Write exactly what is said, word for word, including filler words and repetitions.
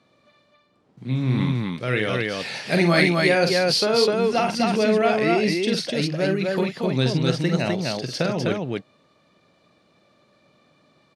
Hmm, very odd. Very odd. Anyway, anyway yes, yes, so, so that, that is where we're at. It is just, just a very, very quick one. There's nothing, nothing else, else to tell. To tell.